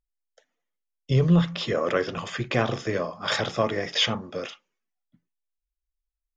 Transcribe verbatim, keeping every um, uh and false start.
I ymlacio roedd yn hoffi garddio a cherddoriaeth siambr.